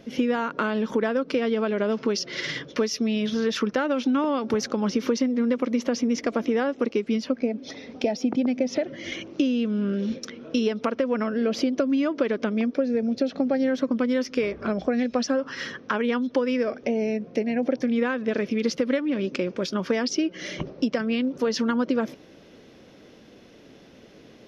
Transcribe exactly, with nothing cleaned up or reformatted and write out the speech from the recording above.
Decida al jurado que haya valorado pues pues mis resultados, ¿no? Pues como si fuesen de un deportista sin discapacidad, porque pienso que, que así tiene que ser y, y en parte, bueno, lo siento mío, pero también pues de muchos compañeros o compañeras que a lo mejor en el pasado habrían podido eh, tener oportunidad de recibir este premio y que pues no fue así, y también pues una motivación